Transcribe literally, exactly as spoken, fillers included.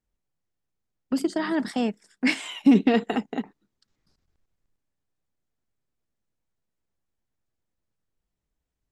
بصي بصراحة أنا بخاف.